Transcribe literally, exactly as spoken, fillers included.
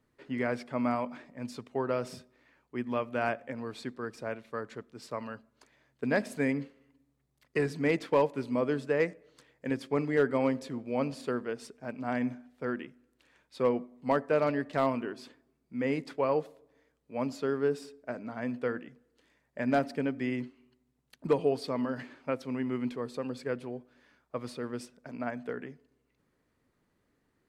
you guys come out and support us. We'd love that, and we're super excited for our trip this summer. The next thing is May twelfth is Mother's Day, and it's when we are going to one service at nine thirty. So mark that on your calendars. May twelfth, one service at nine thirty. And that's going to be the whole summer. That's when we move into our summer schedule of a service at nine thirty.